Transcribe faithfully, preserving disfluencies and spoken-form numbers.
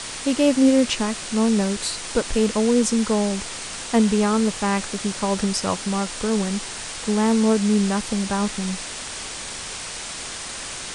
He gave neither check nor notes, but paid always in gold, and beyond the fact that he called himself Mark Berwin, the landlord knew nothing about him.